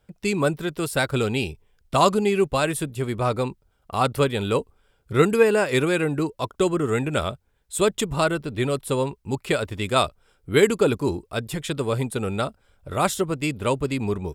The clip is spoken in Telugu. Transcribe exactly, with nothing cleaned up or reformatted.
జలశక్తి మంత్రిత్వ శాఖలోని తాగునీరు పారిశుధ్య విభాగం ఆధ్వర్యంలో రెండువేల ఇరవై రెండు అక్టోబరు రెండున స్వచ్ఛ్ భారత్ దినోత్సవం ముఖ్య అతిథిగా వేడుకలకు అధ్యక్షత వహించనున్న రాష్ట్రపతి ద్రౌపది ముర్ము